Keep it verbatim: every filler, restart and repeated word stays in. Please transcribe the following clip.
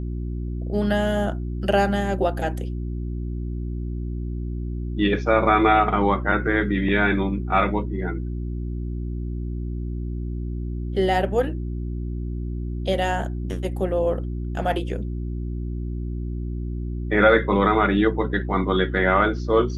Una rana aguacate. Y esa rana aguacate vivía en un árbol gigante. El árbol era de color amarillo. Era de color amarillo porque cuando le pegaba el sol